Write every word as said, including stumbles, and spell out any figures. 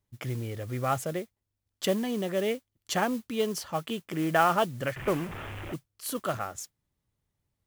अग्रिमे रविवासरे चेन्नैनगरे चाम्पियन्स् हाकीक्रीडाः द्रष्टुम् उत्सुकः अस्मि।